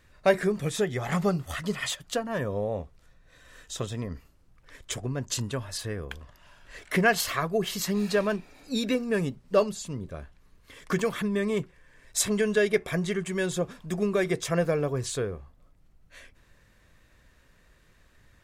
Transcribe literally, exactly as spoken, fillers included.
아니, 그건 벌써 여러 번 확인하셨잖아요. 선생님, 조금만 진정하세요. 그날 사고 희생자만 이백 명이 넘습니다. 그중 한 명이 생존자에게 반지를 주면서 누군가에게 전해달라고 했어요.